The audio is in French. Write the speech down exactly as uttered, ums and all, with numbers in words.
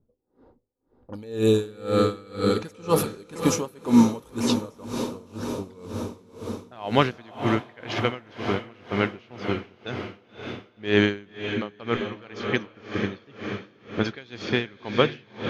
Mais euh, qu'est-ce que tu as fait, qu'est-ce que tu as fait comme autre destination? Alors moi j'ai fait du coup le, j'ai fait pas mal de choses, moi j'ai pas mal de chance, je sais, mais, mais pas mal de l'ouvert l'esprit, donc c'est bénéfique. En tout cas j'ai fait le Cambodge.